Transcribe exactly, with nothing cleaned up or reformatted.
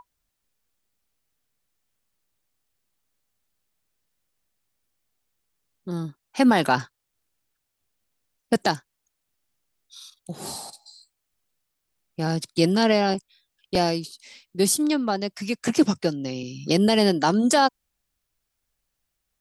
응, 해맑아. 됐다. 오, 야, 옛날에, 야, 몇십 년 만에 그게 그렇게 바뀌었네. 옛날에는 남자